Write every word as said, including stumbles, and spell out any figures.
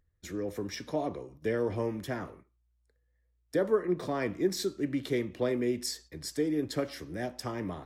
Israel from Chicago, their hometown. Deborah and Klein instantly became playmates and stayed in touch from that time on.